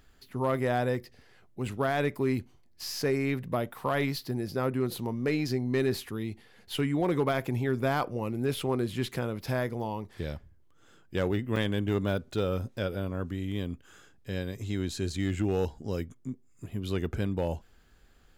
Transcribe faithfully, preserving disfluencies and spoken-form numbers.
drug addict, was radically saved by Christ and is now doing some amazing ministry. So you want to go back and hear that one. And this one is just kind of a tag along. Yeah. Yeah. We ran into him at, uh, at N R B, and, and he was his usual, like, he was like a pinball.